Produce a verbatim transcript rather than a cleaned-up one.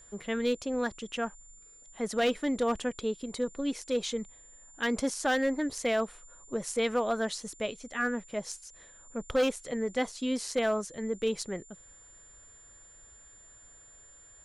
incriminating literature, his wife and daughter taken to a police station, and his son and himself, with several other suspected anarchists, were placed in the disused cells in the basement of